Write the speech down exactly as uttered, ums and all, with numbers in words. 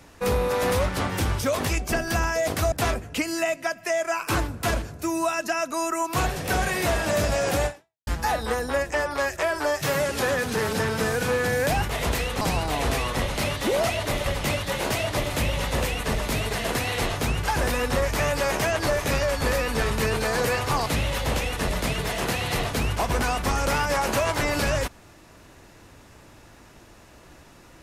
जो कि चलाए कोतर खिलेगा तेरा अंतर, तू आजा गुरु मंतर ये ले ले ले ले ले ले ले ले ले रे। अपना पराया जो मिले